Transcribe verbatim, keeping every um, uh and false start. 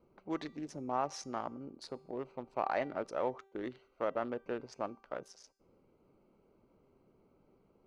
wurde diese Maßnahmen sowohl vom Verein als auch durch Fördermittel des Landkreises.